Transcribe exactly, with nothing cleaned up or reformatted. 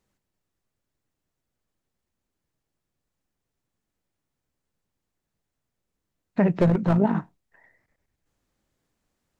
đó là